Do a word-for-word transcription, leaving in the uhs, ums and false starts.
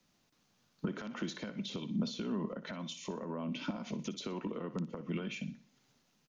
The country's capital, Maseru, accounts for around half of the total urban population.